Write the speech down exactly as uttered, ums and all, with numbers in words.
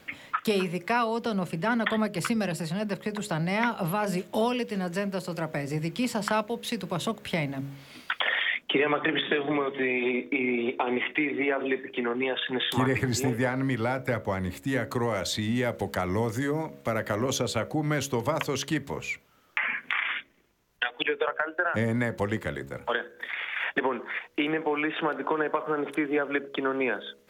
Και ειδικά όταν ο Φιντάν, ακόμα και σήμερα στη συνέντευξή του στα Νέα, βάζει όλη την ατζέντα στο τραπέζι. Η δική σας άποψη του Πασόκ ποια είναι? Κυρία Μακρύ, πιστεύουμε ότι η ανοιχτή διάβλη επικοινωνίας είναι σημαντική. Κύριε Χριστίδη, αν μιλάτε από ανοιχτή ακρόαση ή από καλώδιο, παρακαλώ, σας ακούμε στο βάθος κήπος. Ακούτε τώρα καλύτερα? Ε, ναι, πολύ καλύτερα. Ωραία. Λοιπόν, είναι πολύ σημαντικό να υπάρχουν ανοιχτοί διάβλοι επικοινωνίας.